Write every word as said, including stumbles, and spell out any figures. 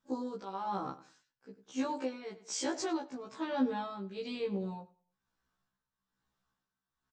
어, 나, 그, 뉴욕에 지하철 같은 거 타려면 미리 뭐,